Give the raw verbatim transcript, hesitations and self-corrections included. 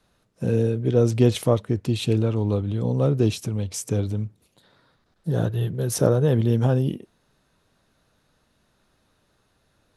e, biraz geç fark ettiği şeyler olabiliyor. Onları değiştirmek isterdim. Yani mesela ne bileyim hani